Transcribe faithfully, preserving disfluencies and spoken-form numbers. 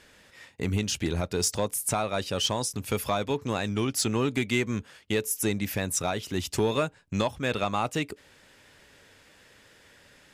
Im Hinspiel hatte es trotz zahlreicher Chancen für Freiburg nur ein null zu null gegeben. Jetzt sehen die Fans reichlich Tore, noch mehr Dramatik.